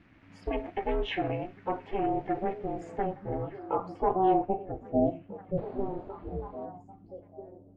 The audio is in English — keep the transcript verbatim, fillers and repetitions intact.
Smith eventually obtained the written statement of Sonia's witnesses.